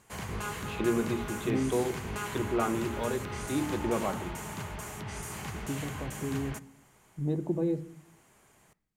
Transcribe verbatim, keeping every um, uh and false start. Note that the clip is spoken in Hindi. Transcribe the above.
श्रीमती सुचेतो कृपलानी और एक सी प्रतिभा पाटिल। मेरे को भाई